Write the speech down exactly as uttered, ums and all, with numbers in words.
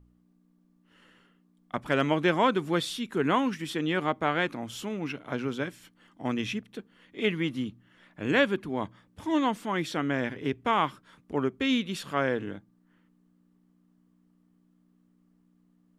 Après la mort d'Hérode, voici que l'ange du Seigneur apparaît en songe à Joseph en Égypte et lui dit « Lève-toi, prends l'enfant et sa mère et pars pour le pays d'Israël.